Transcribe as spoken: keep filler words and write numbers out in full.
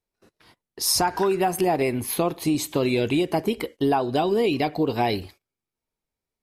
Sako idazlearen zortzi istorio horietatik lau daude irakurgai.